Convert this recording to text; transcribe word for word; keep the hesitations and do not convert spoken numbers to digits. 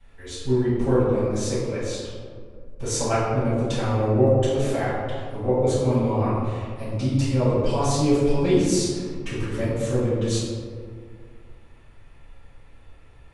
were reported on the sick list. The selectmen of the town awoke to the fact of what was going on and detailed a posse of police to prevent further dis-